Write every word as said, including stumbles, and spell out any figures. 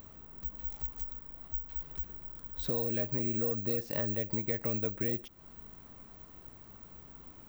So let me reload this and let me get on the bridge.